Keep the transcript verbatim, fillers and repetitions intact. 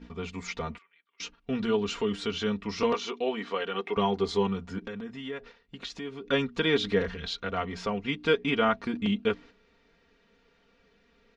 dos Estados Unidos. Um deles foi o sargento Jorge Oliveira, natural da zona de Anadia e que esteve em três guerras: Arábia Saudita, Iraque e Afeganistão.